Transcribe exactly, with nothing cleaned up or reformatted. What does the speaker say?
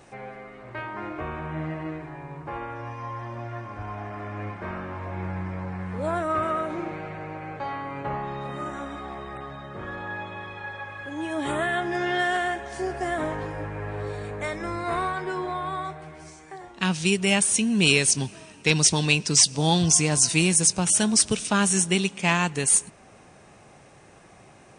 A vida é assim mesmo. Temos momentos bons e às vezes passamos por fases delicadas.